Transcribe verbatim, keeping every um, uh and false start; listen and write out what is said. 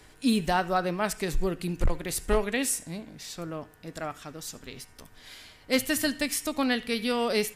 Y dado además que es work in progress progress, ¿eh? solo he trabajado sobre esto. Este es el texto con el que yo